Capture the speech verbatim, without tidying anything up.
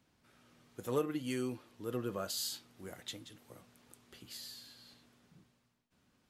With a little bit of you, a little bit of us, we are changing the world. Peace.